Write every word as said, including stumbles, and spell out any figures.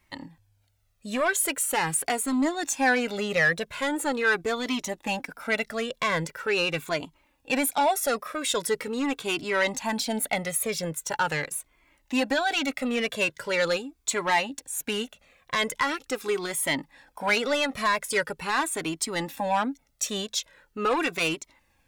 Your success as a military leader depends on your ability to think critically and creatively. It is also crucial to communicate your intentions and decisions to others. The ability to communicate clearly, to write, speak, and actively listen greatly impacts your capacity to inform, teach, motivate,